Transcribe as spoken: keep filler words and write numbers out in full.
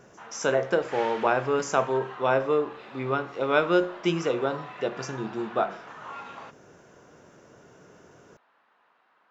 selected for whatever sabo whatever we want whatever things that we want that person to do but